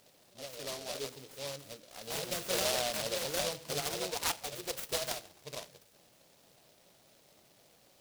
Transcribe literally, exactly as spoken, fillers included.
السلام عليكم اخوان. عليكم السلام. العمليه حق جدا.